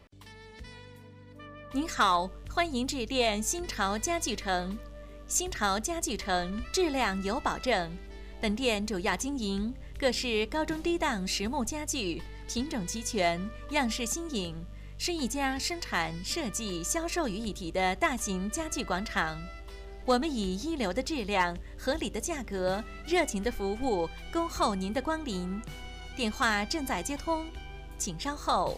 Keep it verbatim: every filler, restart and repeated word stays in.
您好，欢迎致电新潮家具城。新潮家具城质量有保证。本店主要经营各式高中低档实木家具，品种齐全，样式新颖，是一家生产、设计、销售于一体的大型家具广场。我们以一流的质量、合理的价格、热情的服务恭候您的光临。电话正在接通，请稍后。